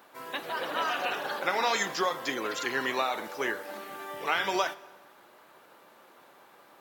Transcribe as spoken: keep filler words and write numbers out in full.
And I want all you drug dealers to hear me loud and clear. When I am elected,